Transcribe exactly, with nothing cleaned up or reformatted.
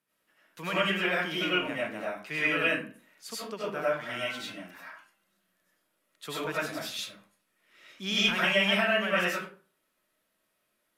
부모님들과 함께 이걸 공유합니다. 교육은 속도보다 방향이 중요합니다. 조급하지 마십시오. 이 방향이 하나님 안에서